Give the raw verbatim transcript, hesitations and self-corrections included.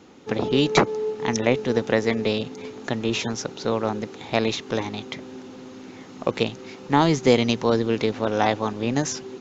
heat and led to the present day conditions observed on the hellish planet. Okay, now is there any possibility for life on Venus?